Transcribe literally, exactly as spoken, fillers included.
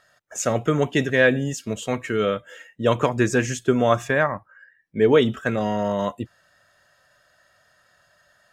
c'est un peu manqué de réalisme. On sent que euh, il y a encore des ajustements à faire. Mais ouais, ils prennent un...